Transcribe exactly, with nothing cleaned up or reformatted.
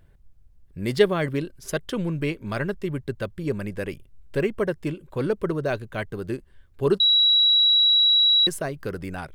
நிஜ வாழ்வில் சற்று முன்பே மரணத்தை விட்டு தப்பிய மனிதரை திரைப்படத்தில் கொல்லப்படுவதாகக் காட்டுவது பொருத்தமில்லை என்று தேசாய் கருதினார்.